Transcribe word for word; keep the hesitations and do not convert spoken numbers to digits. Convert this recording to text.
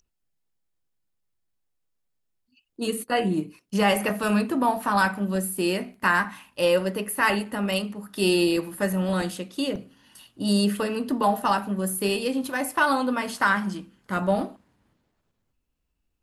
Isso aí. Jéssica, foi muito bom falar com você, tá? É, eu vou ter que sair também porque eu vou fazer um lanche aqui. E foi muito bom falar com você e a gente vai se falando mais tarde, tá bom?